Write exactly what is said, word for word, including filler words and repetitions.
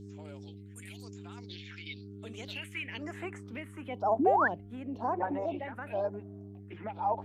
Feuerung. Und die haben uns warm geschrien. Und jetzt hast du ihn angefixt, willst du jetzt auch Bernhard? Jeden Tag? Ja, nee, ich, ähm, ich mache auch